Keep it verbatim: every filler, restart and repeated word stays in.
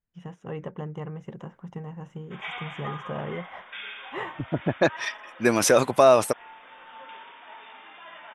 Quizás ahorita plantearme ciertas cuestiones así existenciales todavía. Demasiado ocupada, bastante.